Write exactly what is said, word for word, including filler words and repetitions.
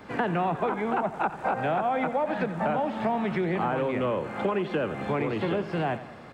No, you... No, you... What was the most homers you hit? I don't year? know. twenty-seven. twenty-seven. twenty-seven. Listen to that.